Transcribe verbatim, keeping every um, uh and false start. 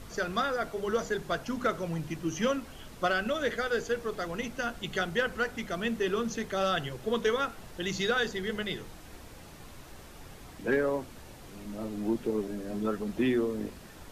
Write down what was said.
se Almada, como lo hace el Pachuca como institución, para no dejar de ser protagonista y cambiar prácticamente el once cada año. ¿Cómo te va? Felicidades y bienvenido. Leo, me da un gusto de hablar contigo.